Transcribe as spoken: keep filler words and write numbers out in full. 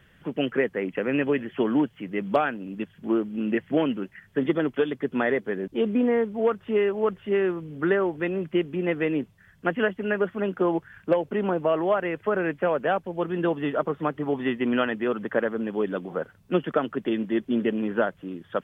concret aici. Avem nevoie de soluții, de bani, de, de fonduri, să începem lucrările cât mai repede. E bine, orice, orice bleu venit e binevenit. În același timp, noi vă spunem că la o primă evaluare, fără rețeaua de apă, vorbim de optzeci, aproximativ optzeci de milioane de euro de care avem nevoie de la guvern. Nu știu cam câte indemnizații s-a